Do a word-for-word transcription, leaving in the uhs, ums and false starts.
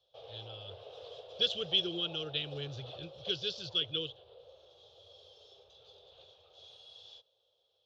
And uh, this would be the one Notre Dame wins again, because this is like no